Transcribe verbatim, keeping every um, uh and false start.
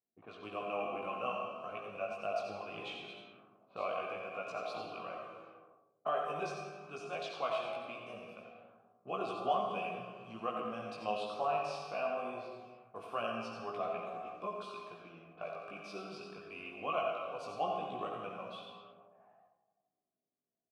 because we don't know what we don't know, right? And that's that's one of the issues. So I, I think that that's absolutely right. All right, and this this next question can be anything. What is one thing you recommend to most clients, families, or friends? And we're talking, it could be books, it could be type of pizzas, it could be whatever. What's the one thing you recommend most?